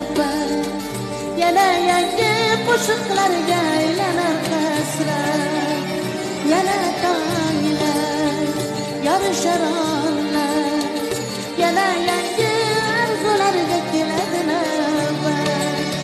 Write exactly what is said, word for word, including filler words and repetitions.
Yana yangi qo'shiqlarga aylanar hasrat, yana tonglar yorishar onlar, yana yangi arzularga keladi navbat.